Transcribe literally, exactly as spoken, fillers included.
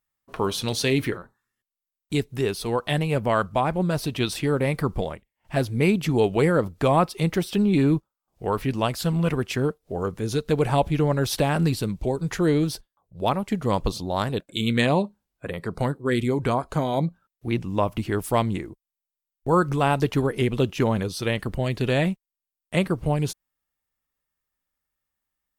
personal Savior. If this or any of our Bible messages here at Anchor Point has made you aware of God's interest in you, or if you'd like some literature or a visit that would help you to understand these important truths, why don't you drop us a line at email at anchor point radio dot com. We'd love to hear from you. We're glad that you were able to join us at Anchor Point today. Anchor Point is